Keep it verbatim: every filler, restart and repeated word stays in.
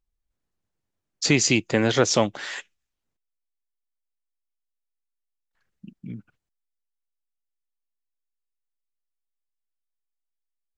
Sí, sí, tienes razón.